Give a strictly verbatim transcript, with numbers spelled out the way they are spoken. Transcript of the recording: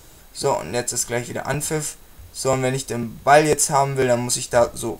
So, und jetzt ist gleich wieder Anpfiff. So, und wenn ich den Ball jetzt haben will, dann muss ich da so